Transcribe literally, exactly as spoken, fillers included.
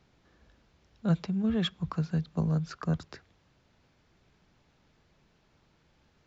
а ты можешь показать баланс карты